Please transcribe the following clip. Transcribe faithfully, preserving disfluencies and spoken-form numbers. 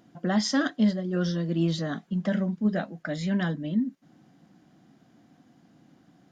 La plaça és de llosa grisa interrompuda ocasionalment.